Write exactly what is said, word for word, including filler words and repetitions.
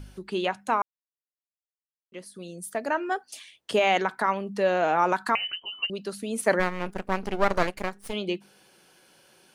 che Yatta su Instagram, che è l'account all'account seguito su Instagram per quanto riguarda le creazioni dei